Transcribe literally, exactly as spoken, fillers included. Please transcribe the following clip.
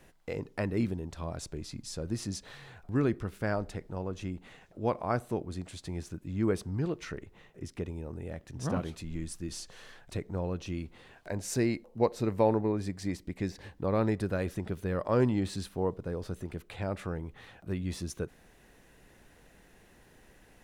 and, and even entire species. So this is really profound technology. What I thought was interesting is that the U S military is getting in on the act and starting right. to use this technology and see what sort of vulnerabilities exist, because not only do they think of their own uses for it, but they also think of countering the uses that